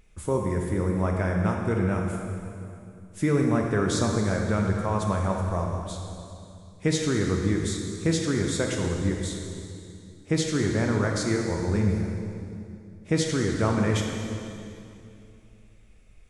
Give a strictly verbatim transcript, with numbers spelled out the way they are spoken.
Phobia, feeling like I am not good enough. Feeling like there is something I have done to cause my health problems. History of abuse, history of sexual abuse. History of anorexia or bulimia. History of domination.